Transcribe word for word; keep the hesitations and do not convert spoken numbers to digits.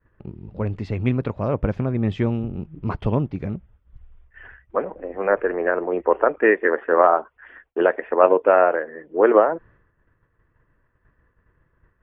cuarenta y seis mil metros cuadrados, parece una dimensión mastodóntica, ¿no? Bueno, es una terminal muy importante que se va de la que se va a dotar eh, Huelva.